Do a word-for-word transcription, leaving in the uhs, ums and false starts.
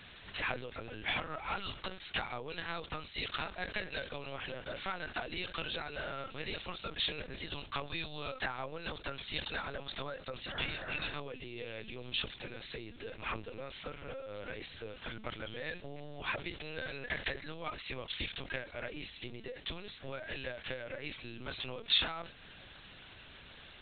الاتحاد الوطني الحر علقت تعاونها وتنسيقها. أكدنا كونه احنا فعلا تعليق رجعنا وهذه فرصة باش نزيدوا نقويوا تعاوننا وتنسيقنا على مستوى التنسيقية كلها. واللي اليوم شفت السيد محمد ناصر رئيس البرلمان وحبيت نأكد له على سواء صفته كرئيس لنداء تونس وإلا كرئيس المجلس النواب الشعب